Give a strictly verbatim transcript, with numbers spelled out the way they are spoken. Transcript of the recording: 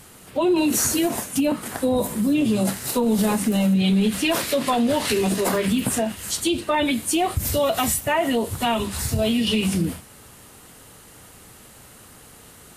Помним всех тех, кто выжил в то ужасное время, и тех, кто помог им освободиться. Чтить память тех, кто оставил там свои жизни.